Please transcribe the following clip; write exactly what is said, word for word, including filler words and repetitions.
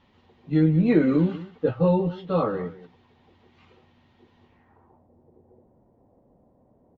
You knew the whole story.